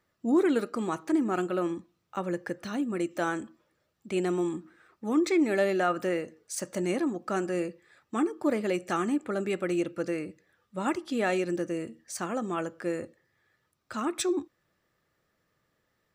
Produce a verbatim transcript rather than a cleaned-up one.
ஊரில் இருக்கும் அத்தனை மரங்களும் அவளுக்கு தாய் மடித்தான். தினமும் ஒன்றின் நிழலிலாவது செத்த நேரம் உட்கார்ந்து மனக்குறைகளை தானே புலம்பியபடி இருப்பது வாடிக்கையாயிருந்தது சாலம்மாளுக்கு. காற்றும்